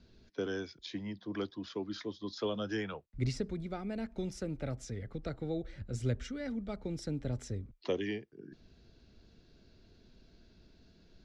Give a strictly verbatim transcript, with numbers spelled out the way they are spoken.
které činí tuhletu souvislost docela nadějnou. Když se podíváme na koncentraci jako takovou, zlepšuje hudba koncentraci? Tady